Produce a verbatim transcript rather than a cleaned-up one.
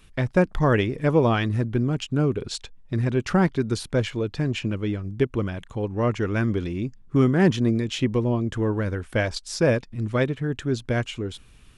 At that party, Eveline had been much noticed, and had attracted the special attention of a young diplomat called Roger Lambilly, who, imagining that she belonged to a rather fast set, invited her to his bachelor's.